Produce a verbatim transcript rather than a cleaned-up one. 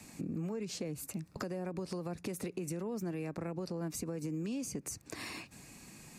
море счастья. Когда я работала в оркестре Эдди Рознера, я проработала там всего один месяц.